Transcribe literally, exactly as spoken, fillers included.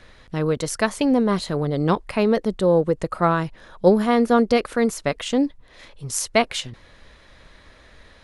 They were discussing the matter when a knock came at the door with the cry, "All hands on deck for inspection." Inspection.